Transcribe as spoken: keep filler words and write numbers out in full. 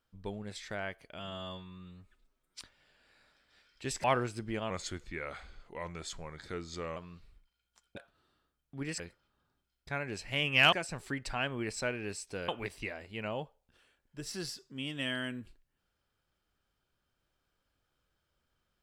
bonus track. Um, just waters, to be honest with you on this one, because um, we just kind of just hang out. We got some free time, and we decided just to with you, you know. This is me and Aaron.